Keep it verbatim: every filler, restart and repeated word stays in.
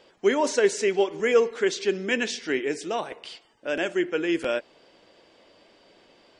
We also see what real Christian ministry is like, and every believer